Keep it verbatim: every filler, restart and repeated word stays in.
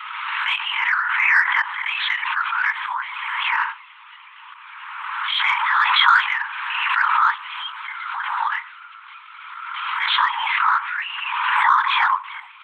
making it a rare destination for motorsport enthusiasts. Shanghai, China, April nineteenth, twenty twenty-one. The Chinese Grand Prix, Don Hamilton.